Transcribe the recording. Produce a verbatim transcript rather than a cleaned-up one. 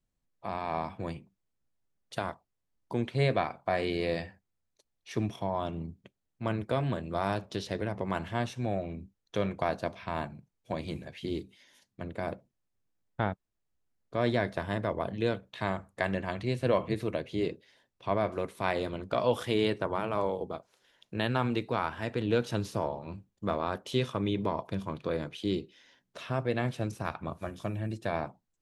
อ่าห่วยจากกรุงเทพอะไปชุมพรมันก็เหมือนว่าจะใช้เวลาประมาณห้าชั่วโมงจนกว่าจะผ่านหัวหินนะพี่มันก็ครับก็อยากจะให้แบบว่าเลือกทางการเดินทางที่สะดวกที่สุดอะพี่เพราะแบบรถไฟมันก็โอเคแต่ว่าเราแบบแนะนำดีกว่าให้เป็นเลือกชั้นสองแบบว่าที่เขามีเบาะเป็นของตัวเองอะพี่ถ้าไปนั่งชั้นสามอะมันค่อนข้างที่จะ